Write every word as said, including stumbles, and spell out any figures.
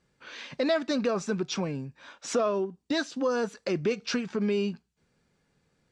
and everything else in between. So this was a big treat for me.